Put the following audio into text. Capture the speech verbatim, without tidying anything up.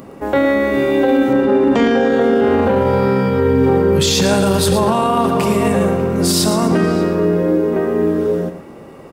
Shadows walk in the sun.